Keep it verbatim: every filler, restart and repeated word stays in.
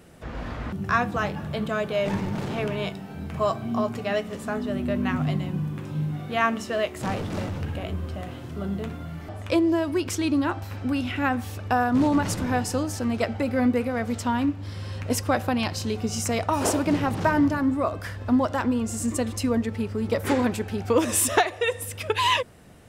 I've like enjoyed um, hearing it put all together because it sounds really good now, and um, yeah, I'm just really excited for getting to London. In the weeks leading up, we have uh, more masked rehearsals, and they get bigger and bigger every time. It's quite funny actually, because you say, oh, so we're going to have band and rock, and what that means is instead of two hundred people, you get four hundred people. So it's